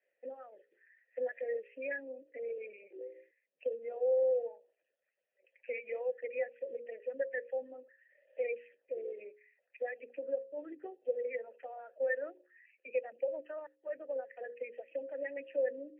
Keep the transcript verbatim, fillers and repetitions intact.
no, en la que decían eh, que yo que yo quería hacer, la intención de performance es eh, crear disturbios públicos. Yo dije que no estaba de acuerdo y que tampoco estaba de acuerdo con la caracterización que habían hecho de mí